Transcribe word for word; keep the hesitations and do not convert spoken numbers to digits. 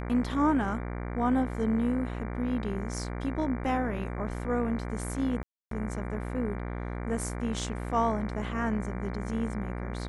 In Tana, one of the New Hebrides, people bury or throw into the sea the leavings of their food, lest these should fall into the hands of the disease makers.